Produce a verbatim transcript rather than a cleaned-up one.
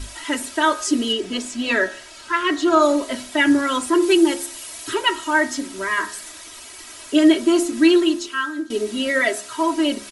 has felt to me this year fragile, ephemeral, something that's kind of hard to grasp. In this really challenging year as COVID